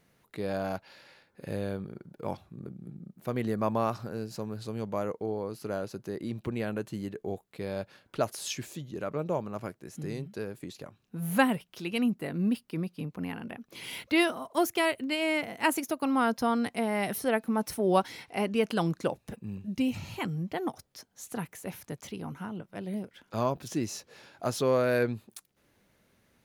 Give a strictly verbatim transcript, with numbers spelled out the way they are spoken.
och eh, eh, ja, familjemamma eh, som, som jobbar och sådär, så att det är imponerande tid och eh, plats tjugofyra bland damerna faktiskt. Mm. Det är ju inte fyska. Verkligen inte. Mycket, mycket imponerande. Du, Oskar, Asics Stockholm Marathon eh, fyra komma två, eh, det är ett långt lopp. Mm. Det händer något strax efter tre och en halv, eller hur? Ja, precis. Alltså... Eh,